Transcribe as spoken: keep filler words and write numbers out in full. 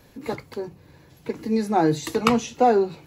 как-то, как-то не знаю, все равно считаю